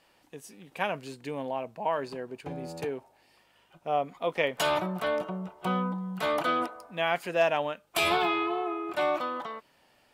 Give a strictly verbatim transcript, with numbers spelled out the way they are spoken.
It's you're kind of just doing a lot of bars there between these two. Um, okay. Now after that I went.